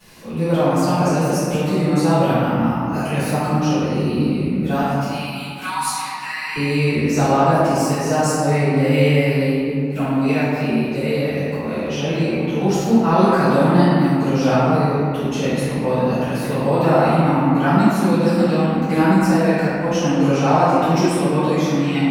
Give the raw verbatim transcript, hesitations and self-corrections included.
Liberalna stranka zaista se protivimo zabranama, dakle svako može i raditi i prosvjede i zalagati se za svoje ideje i promovirati ideje koje želi u društvu, ali kad one ne ugrožavaju tuđe slobode. Dakle, sloboda ima granicu, od granica je kad počne ugrožavati tuđu slobodu više nije